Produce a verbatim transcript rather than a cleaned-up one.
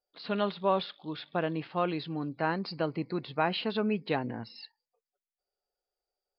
Són els boscos perennifolis montans d'altituds baixes o mitjanes.